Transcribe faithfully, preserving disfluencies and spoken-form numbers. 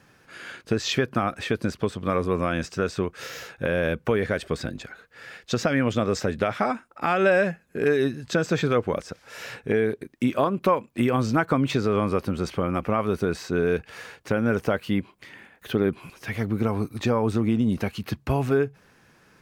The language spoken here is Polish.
To jest świetna, świetny sposób na rozładowanie stresu, e, pojechać po sędziach. Czasami można dostać dacha, ale y, często się to opłaca. Y, I on to, i on znakomicie zarządza tym zespołem. Naprawdę to jest y, trener taki, który tak jakby grał, działał z drugiej linii. Taki typowy